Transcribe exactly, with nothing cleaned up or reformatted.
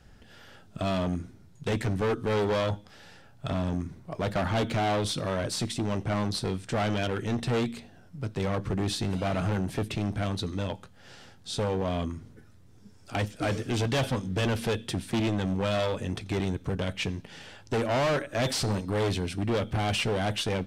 Um, they convert very well. Um, like our high cows are at sixty-one pounds of dry matter intake, but they are producing about one hundred fifteen pounds of milk. So um, I, I, there's a definite benefit to feeding them well and to getting the production. They are excellent grazers. We do have pasture. Actually, I have